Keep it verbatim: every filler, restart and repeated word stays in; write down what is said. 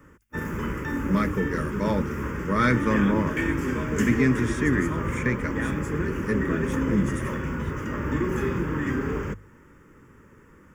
Michael Garibaldi arrives on Mars and begins a series of shakeups at Edgar's Industries.